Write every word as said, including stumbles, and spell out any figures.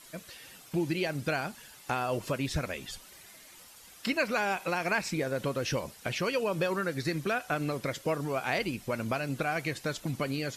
podria entrar a oferir serveis. Quina és la, la gràcia de tot això? Això ja ho vam veure un exemple en el transport aeri, quan van entrar aquestes companyies